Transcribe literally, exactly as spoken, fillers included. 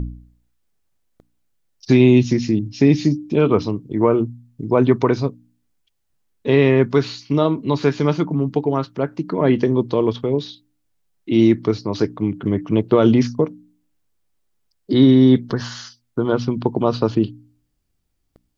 Sí, sí, sí, sí, sí, tienes razón. Igual, igual yo por eso. Eh, pues no, no sé, se me hace como un poco más práctico. Ahí tengo todos los juegos y pues no sé, como que me conecto al Discord y pues se me hace un poco más fácil.